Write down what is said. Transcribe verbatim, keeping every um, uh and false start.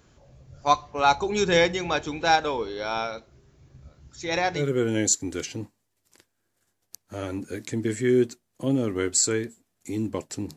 Hoặc là cũng như thế nhưng mà chúng ta đổi uh, xê ét ét đi. That's a very nice condition. And it can be viewed on our website, Ian Burton